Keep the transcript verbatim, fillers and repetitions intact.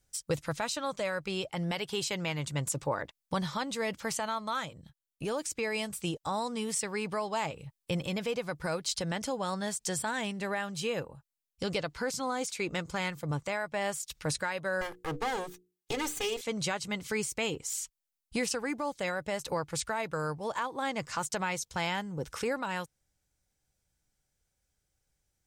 With professional therapy and medication management support, one hundred percent online. You'll experience the all-new Cerebral Way, an innovative approach to mental wellness designed around you. You'll get a personalized treatment plan from a therapist, prescriber, or both in a safe and judgment-free space. Your Cerebral therapist or prescriber will outline a customized plan with clear milestones.